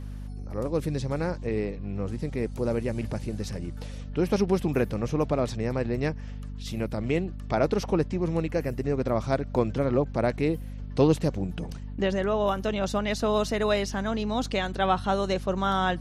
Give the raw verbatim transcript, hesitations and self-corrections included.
A lo largo del fin de semana eh, nos dicen que puede haber ya mil pacientes allí. Todo esto ha supuesto un reto, no solo para la sanidad madrileña, sino también para otros colectivos, Mónica, que han tenido que trabajar contrarreloj para que todo esté a punto. Desde luego, Antonio, son esos héroes anónimos que han trabajado de forma